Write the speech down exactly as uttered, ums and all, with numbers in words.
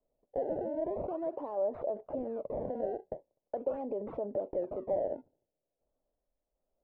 The little summer palace of King Canute, abandoned some decades ago.